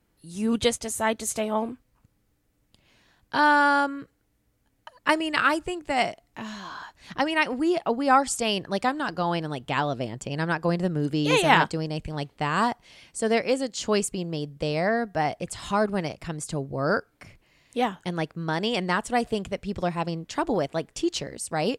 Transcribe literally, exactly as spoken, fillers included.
you just decide to stay home? Um, I mean, I think that, uh, I mean, I, we, we are staying, like, I'm not going and like gallivanting. I'm not going to the movies. Yeah, yeah. I'm not doing anything like that. So there is a choice being made there, but it's hard when it comes to work. Yeah. And like money. And that's what I think that people are having trouble with, like teachers, right?